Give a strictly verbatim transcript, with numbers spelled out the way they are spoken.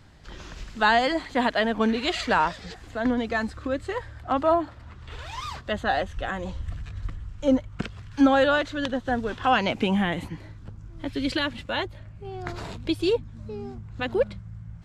weil der hat eine Runde geschlafen. Es war nur eine ganz kurze, aber besser als gar nicht. In Neudeutsch würde das dann wohl Powernapping heißen. Hast du geschlafen, Spatz? Ja. Bissi? Ja. War gut?